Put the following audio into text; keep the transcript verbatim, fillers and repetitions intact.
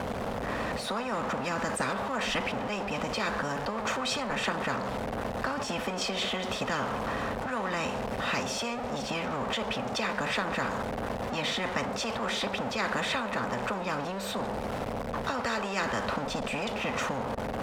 所有主要的杂货食品类别的价格都出现了上涨。高级分析师提到，肉类、海鲜以及乳制品价格上涨，也是本季度食品价格上涨的重要因素。澳大利亚的统计局指出，